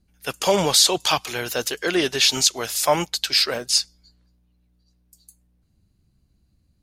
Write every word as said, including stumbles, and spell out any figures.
The poem was so popular that the early editions were thumbed to shreds.